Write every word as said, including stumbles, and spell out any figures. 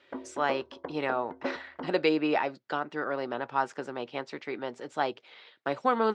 It's like, you know, I had a baby. I've gone through early menopause because of my cancer treatments. It's like my hormones